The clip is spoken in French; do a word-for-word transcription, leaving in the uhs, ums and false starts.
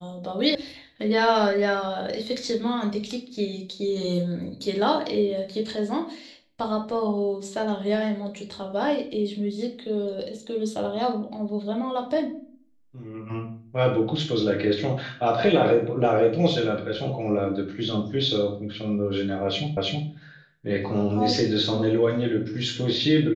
Heu, bah, oui, il y a il y a effectivement un déclic qui qui est, mmh, qui est là et heu, qui est présent par rapport au salariat et monde du travail et je me dis que est-ce que le salariat en en vaut vraiment la peine? Mhm. Ouais, beaucoup se posent la question. Après, la, rép- la réponse, j'ai l'impression qu'on l'a de plus en plus euh, en fonction de nos générations et qu'on essaie de s'en éloigner le plus possible.